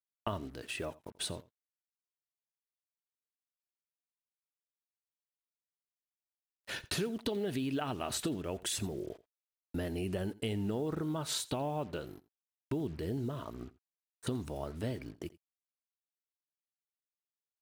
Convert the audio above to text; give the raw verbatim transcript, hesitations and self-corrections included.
Anders Jakobsson. Trot om ni vill alla stora och små, men i den enorma staden bodde en man som var väldigt.